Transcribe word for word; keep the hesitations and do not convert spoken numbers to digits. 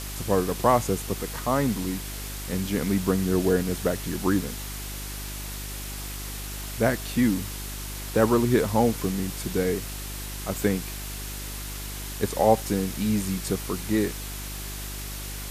It's a part of the process, but to kindly and gently bring your awareness back to your breathing. That cue, that really hit home for me today. I think it's often easy to forget